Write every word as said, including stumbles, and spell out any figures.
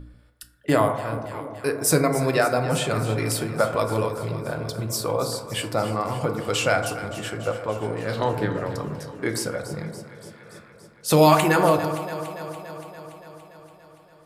Ja, szerintem amúgy Ádám most jön az a rész, hogy beplagolok mindent, mit szólsz, és utána hagyjuk a srácoknak is, hogy beplagolják. Oké, okay, amit ők szeretnék. Szóval aki nem ad...